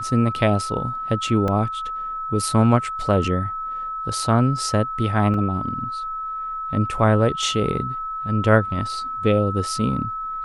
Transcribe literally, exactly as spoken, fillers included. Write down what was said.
in the castle had she watched with so much pleasure the sun set behind the mountains, and twilight shade and darkness veil the scene.